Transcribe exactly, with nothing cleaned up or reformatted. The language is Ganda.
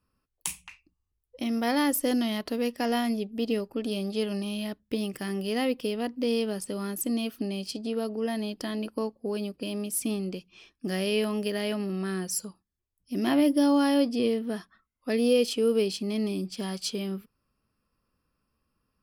Embalaasi eno yatobeka langi bbiri okuli enjeru n'eya ppinka ng'erabika ebadde yeebase wansi n'efuna ekigibagula n'etandika okuwenyuka emisinde nga yeeyongerayo mu maaso. Emabega waayo gy'eva waliyo ekiwuba ekinene ekya kyenvu.